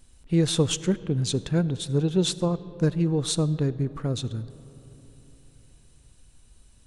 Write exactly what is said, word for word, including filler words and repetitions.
He is so strict in his attendance that it is thought that he will someday be president.